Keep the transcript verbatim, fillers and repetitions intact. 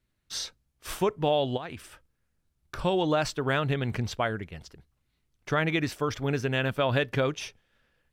football life coalesced around him and conspired against him. Trying to get his first win as an N F L head coach,